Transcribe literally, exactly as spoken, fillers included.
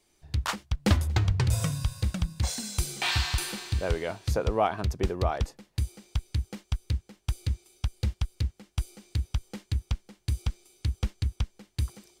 There we go. Set the right hand to be the right.